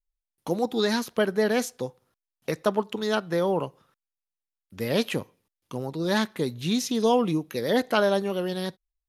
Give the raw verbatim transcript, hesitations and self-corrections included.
¿Cómo tú dejas perder esto, esta oportunidad de oro? De hecho, ¿cómo tú dejas que G C W, que debe estar el año que viene